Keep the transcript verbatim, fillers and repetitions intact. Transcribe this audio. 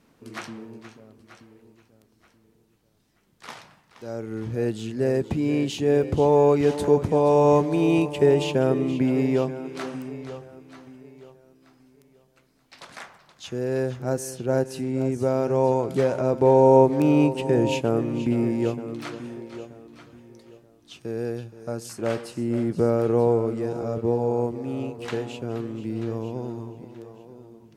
در هجله پیش پای تو پا می کشم بیا، چه حسرتی برای ابا می کشم بیا، چه حسرتی برای ابا می کشم بیا.